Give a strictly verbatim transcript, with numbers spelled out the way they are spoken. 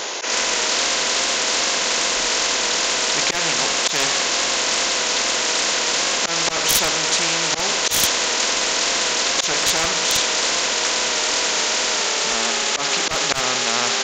Again up to around about seventeen volts, six amps. Uh, back it back down now.